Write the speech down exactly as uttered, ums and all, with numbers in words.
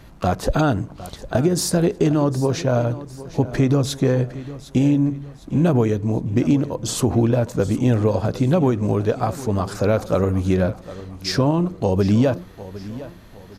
قطعاً اگر سر عناد باشد خب پیداست که این نباید به این سهولت و به این راحتی نباید مورد عفو و مغفرت قرار بگیرد، چون قابلیت